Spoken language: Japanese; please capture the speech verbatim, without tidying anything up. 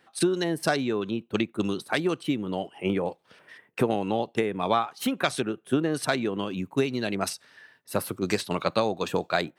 通年採用に取り組む採用チームの変容。今日のテーマは進化する通年採用の行方になります。早速ゲストの方をご紹介。